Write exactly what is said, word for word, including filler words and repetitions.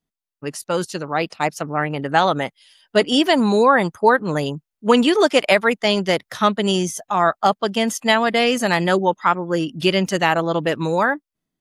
exposed to the right types of learning and development. But even more importantly, when you look at everything that companies are up against nowadays, and I know we'll probably get into that a little bit more,